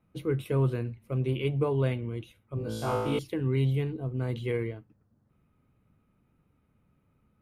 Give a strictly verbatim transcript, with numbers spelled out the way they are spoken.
Names were chosen from the Igbo language from the southeastern region of Nigeria.